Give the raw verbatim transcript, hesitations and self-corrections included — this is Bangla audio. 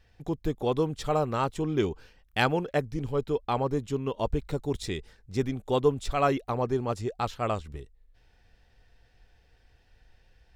করতে কদম ছাড়া না চললেও এমন একদিন হয়তো আমাদের জন্য অপেক্ষা করছে যেদিন কদম ছাড়াই আমাদের মাঝে আষাঢ় আসবে